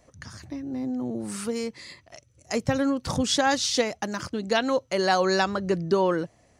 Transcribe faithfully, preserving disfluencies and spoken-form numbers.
כך נהנינו, והייתה לנו תחושה שאנחנו הגענו אל העולם הגדול.